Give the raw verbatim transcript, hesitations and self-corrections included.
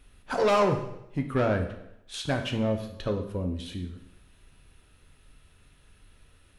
"Hello!" he cried, snatching off the telephone receiver.